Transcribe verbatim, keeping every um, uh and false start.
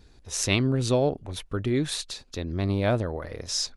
The same result was produced in many other ways.